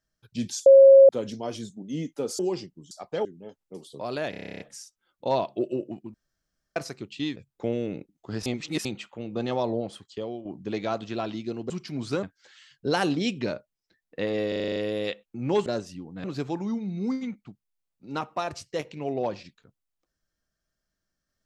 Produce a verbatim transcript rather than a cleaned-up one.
de, de imagens bonitas. Hoje, inclusive, até hoje, né? Ó, Alex, ó, o, o, o conversa que eu tive com, com recentemente com o Daniel Alonso, que é o delegado de La Liga no Brasil, nos últimos anos. La Liga é, no Brasil, né, nos evoluiu muito na parte tecnológica.